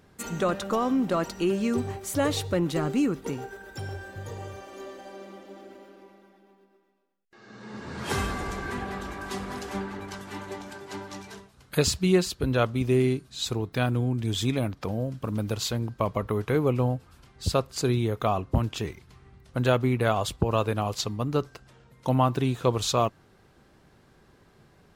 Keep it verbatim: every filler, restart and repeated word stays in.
dot com dot a u slash punjabi ਉੱਤੇ। S B S Punjabi ਦੇ ਸਰੋਤਿਆਂ ਨੂੰ ਨਿਊਜ਼ੀਲੈਂਡ ਤੋਂ ਪਰਮਿੰਦਰ ਸਿੰਘ ਪਾਪਾ ਟੋਇਟੋਏ ਵੱਲੋਂ ਸਤਿ ਸ੍ਰੀ ਅਕਾਲ ਪਹੁੰਚੇ। ਪੰਜਾਬੀ ਡਾਇਸਪੋਰਾ ਦੇ ਨਾਲ ਸੰਬੰਧਿਤ ਕੌਮਾਂਤਰੀ ਖਬਰਸਾਰ